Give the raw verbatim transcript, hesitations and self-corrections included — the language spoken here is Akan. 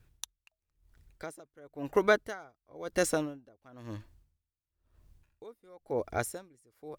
Kasapre konkro beta o wotesa no da kwan ho. Ofi oko assemblies fo